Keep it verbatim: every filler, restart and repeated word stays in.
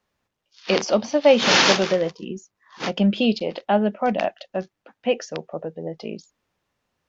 Its observation probabilities are computed as a product of pixel probabilities.